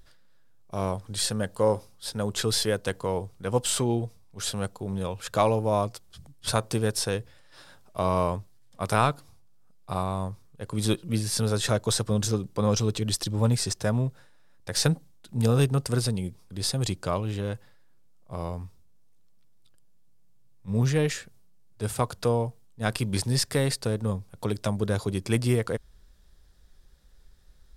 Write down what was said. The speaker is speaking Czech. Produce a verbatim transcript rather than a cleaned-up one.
A když jsem jako se naučil svět jako DevOpsu, už jsem jako uměl škálovat, psát ty věci a, a tak. A jako víc, víc jsem začal jako se ponořit do těch distribuovaných systémů, tak jsem měl jedno tvrzení, kdy jsem říkal, že uh, můžeš de facto nějaký business case, to je jedno, kolik tam bude chodit lidi, jako